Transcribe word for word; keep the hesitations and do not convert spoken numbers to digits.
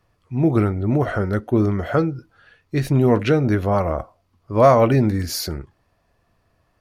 Mmugren-d Muḥend akked Mḥend i ten-yurǧan di berra, dɣa ɣlin deg-sen.